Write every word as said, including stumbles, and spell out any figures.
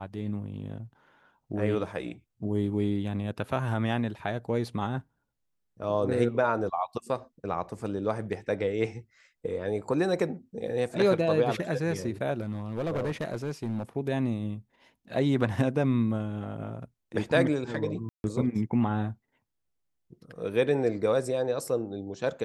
بعدين وي... ايوه ده وي... حقيقي. وي... ويعني يتفهم يعني الحياة كويس معاه. اه ناهيك و... بقى عن العاطفة، العاطفة اللي الواحد بيحتاجها ايه يعني كلنا كده، يعني هي في ايوه، الاخر ده ده طبيعة شيء بشرية اساسي يعني. فعلا، ولا بقى ده اه شيء اساسي المفروض يعني اي بني ادم آه، يهتم محتاج بيه للحاجة دي ويكون بالظبط. يكون معاه. غير ان الجواز يعني اصلا المشاركة